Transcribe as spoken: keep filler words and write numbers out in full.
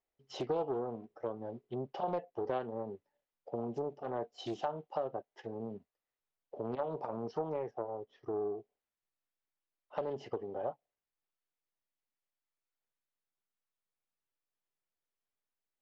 직업은 그러면 인터넷보다는 공중파나 지상파 같은 공영방송에서 주로 하는 직업인가요?